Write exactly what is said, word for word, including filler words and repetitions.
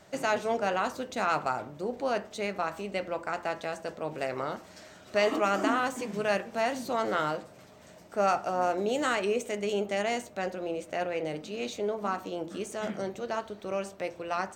Să ajungă la Suceava după ce va fi deblocată această problemă, pentru a da asigurări personal că uh, mina este de interes pentru Ministerul Energiei și nu va fi închisă, în ciuda tuturor speculațiilor